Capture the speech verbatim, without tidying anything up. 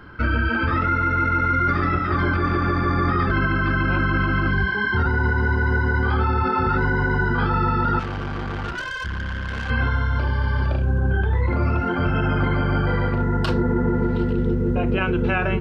Back down to padding.